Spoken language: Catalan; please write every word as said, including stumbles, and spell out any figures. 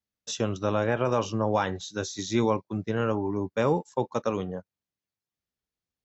de la Guerra dels Nou Anys decisiu al continent europeu fou Catalunya.